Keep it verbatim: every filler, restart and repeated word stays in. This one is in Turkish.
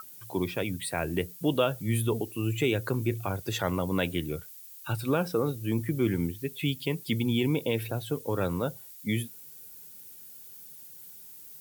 kuruşa yükseldi. Bu da yüzde otuz üçe yakın bir artış anlamına geliyor. Hatırlarsanız dünkü bölümümüzde TÜİK'in iki bin yirmi enflasyon oranını yüzde